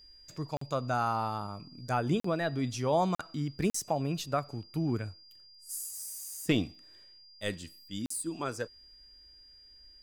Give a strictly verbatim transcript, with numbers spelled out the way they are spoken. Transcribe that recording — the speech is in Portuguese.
por conta da, da língua, né, do idioma e principalmente da cultura? Sim, é difícil, mas é